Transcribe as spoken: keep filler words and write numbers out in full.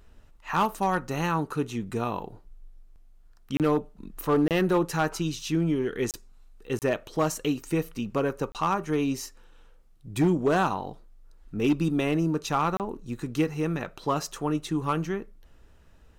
How far down could you go? You know, Fernando Tatis Junior is is at plus eight fifty, but if the Padres do well, maybe Manny Machado, you could get him at plus twenty-two hundred.